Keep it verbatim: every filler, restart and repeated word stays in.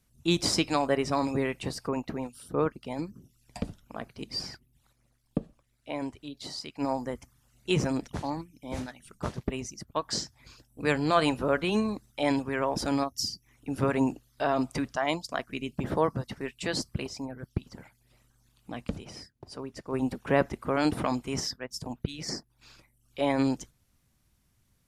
each signal that is on, we're just going to invert again, like this. And each signal that isn't on, and I forgot to place this box, we're not inverting, and we're also not inverting um, two times like we did before, but we're just placing a repeater, like this. So it's going to grab the current from this redstone piece and